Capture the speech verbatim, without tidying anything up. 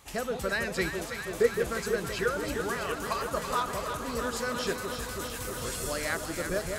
Kevin Fernandes, big defensive end Jeremy Brown caught the pop off the interception. First play after the pick,